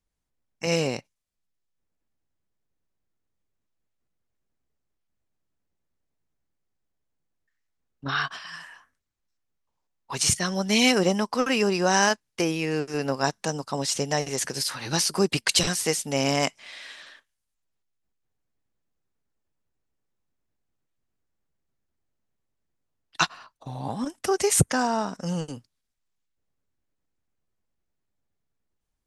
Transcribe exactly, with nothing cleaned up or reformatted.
ええ、まあ、おじさんもね、売れ残るよりはっていうのがあったのかもしれないですけど、それはすごいビッグチャンスですね。あ、本当ですか。うん。